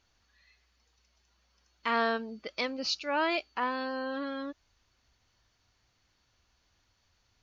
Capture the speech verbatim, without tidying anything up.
Um, the M Destroy, uh,